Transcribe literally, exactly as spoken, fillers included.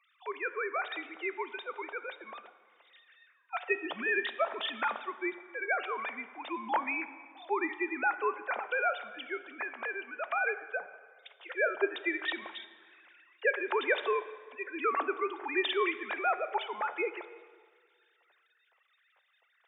Χωριά το ευαστηρική μπορείτε να βρείτε καταστήματα. Αυτές τις μέρες υπάρχουν συνάνθρωποι, εργαζόμενοι που ζουν μόνοι, χωρίς τη δυνατότητα να περάσουν τις γιορτινές μέρες με τα απαραίτητα και χρειάζονται τη στήριξή μας. Και ακριβώς γι' αυτό εκδηλώνονται πρωτοβουλίες σε όλη την Ελλάδα από σωμάτια και